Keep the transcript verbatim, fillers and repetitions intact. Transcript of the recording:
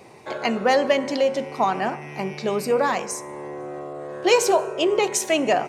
and well-ventilated corner and close your eyes. Place your index finger